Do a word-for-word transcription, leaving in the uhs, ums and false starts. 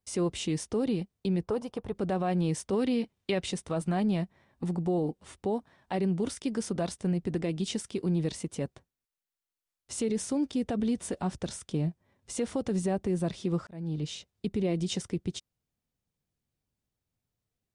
всеобщей истории и методики преподавания истории и обществознания в ГБОУ, ФПО, Оренбургский государственный педагогический университет. Все рисунки и таблицы авторские, все фото взяты из архива хранилищ и периодической печати.